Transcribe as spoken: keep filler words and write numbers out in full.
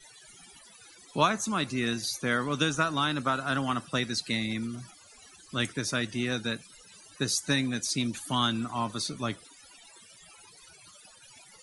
Well, I had some ideas there. Well, there's that line about I don't want to play this game. Like this idea that this thing that seemed fun, all of a sudden, like